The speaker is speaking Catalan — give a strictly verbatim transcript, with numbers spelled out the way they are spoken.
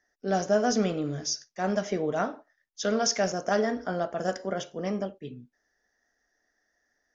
Les dades mínimes que han de figurar són les que es detallen en l'apartat corresponent del P I N.